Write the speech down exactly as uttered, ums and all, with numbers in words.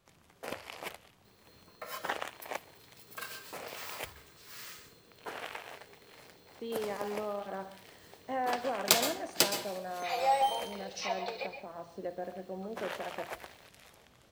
Sì, allora, eh, guarda, non è stata una, una scelta facile perché comunque c'è che